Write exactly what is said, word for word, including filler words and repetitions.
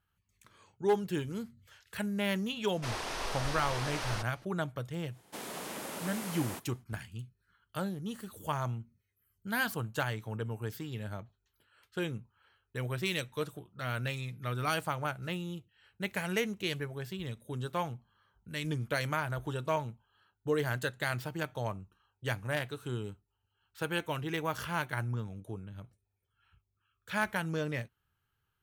รวมถึงคะแนนนิยมของเราในฐานะผู้นำประเทศนั้นอยู่จุดไหนเออนี่คือความน่าสนใจของเดโมคราซีนะครับซึ่งเดโมคราซีเนี่ยก็ในเราจะเล่าให้ฟังว่าในในการเล่นเกมเดโมคราซีเนี่ยคุณจะต้องในหนึ่งไตรมาสนะคุณจะต้องบริหารจัดการทรัพยากรอย่างแรกก็คือทรัพยากรที่เรียกว่าค่าการเมืองของคุณนะครับค่าการเมืองเนี่ย